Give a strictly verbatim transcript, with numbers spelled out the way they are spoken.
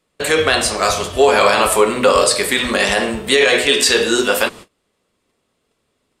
Købmand, som Rasmus Brohave han har fundet og skal filme med, han virker ikke helt til at vide, hvad fanden